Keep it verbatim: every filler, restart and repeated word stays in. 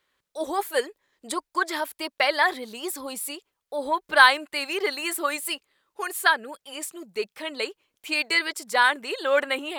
ਉਹ ਫ਼ਿਲਮ ਜੋ ਕੁੱਝ ਹਫ਼ਤੇ ਪਹਿਲਾਂ ਰਿਲੀਜ਼ ਹੋਈ ਸੀ, ਉਹ ਪ੍ਰਾਈਮ 'ਤੇ ਵੀ ਰਿਲੀਜ਼ ਹੋਈ ਸੀ! ਹੁਣ ਸਾਨੂੰ ਇਸ ਨੂੰ ਦੇਖਣ ਲਈ ਥੀਏਟਰ ਵਿੱਚ ਜਾਣ ਦੀ ਲੋੜ ਨਹੀਂ ਹੈ!